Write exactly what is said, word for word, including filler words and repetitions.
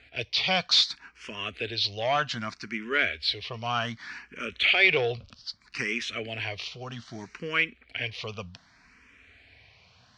a text font that is large enough to be read. So for my uh, title case, I want to have forty-four point, and for the